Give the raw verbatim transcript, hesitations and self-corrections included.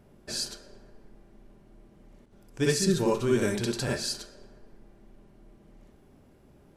This is what we're going to test.